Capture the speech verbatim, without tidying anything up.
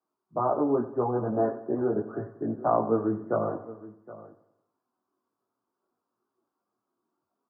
Barbara was joined immensely with the Christian Calvary Church.